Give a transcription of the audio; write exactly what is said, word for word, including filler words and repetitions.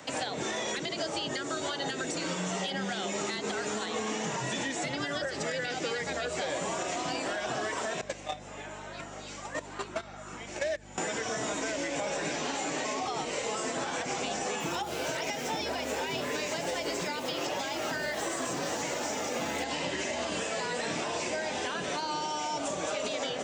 So I'm going to go see number one and number two in a row at the ArcLight. Did you see anyone we were, wants to join we me? I'll be there by myself. We were at the red carpet last week. We did. Everyone was there. We covered it. Oh, that's amazing. Oh, I got to tell you guys, my, my website is dropping July first. w w w dot com. It's going to be amazing.